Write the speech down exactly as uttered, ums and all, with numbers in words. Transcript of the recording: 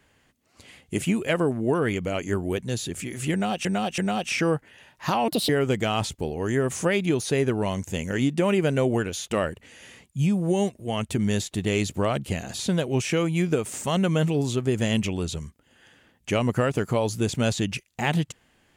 If you ever worry about your witness, if, you, if you're not, you're not, you're not sure how to share the gospel, or you're afraid you'll say the wrong thing, or you don't even know where to start, you won't want to miss today's broadcast, and that will show you the fundamentals of evangelism. John MacArthur calls this message attitude